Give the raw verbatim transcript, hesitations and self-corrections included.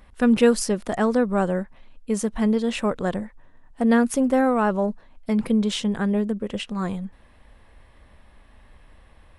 From Joseph, the elder brother, is appended a short letter, announcing their arrival and condition under the British Lion.